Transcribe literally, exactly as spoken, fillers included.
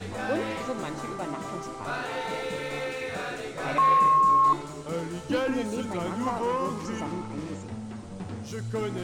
Und so manche Übernachtungspartner. Wir leben nebeneinander und wurden zusammen eingesehen.